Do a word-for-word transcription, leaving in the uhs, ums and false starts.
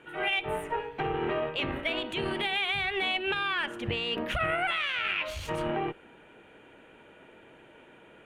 Fritz. If they do, then they must be crashed.